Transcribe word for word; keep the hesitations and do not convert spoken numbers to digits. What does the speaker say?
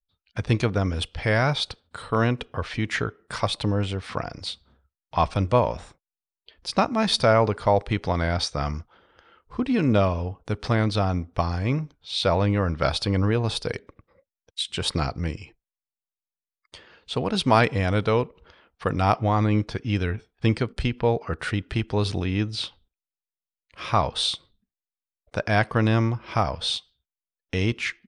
I think of them as past, current, or future customers or friends, often both. It's not my style to call people and ask them, who do you know that plans on buying, selling, or investing in real estate? It's just not me. So what is my antidote for not wanting to either think of people or treat people as leads? HOUSE. The acronym HOUSE. H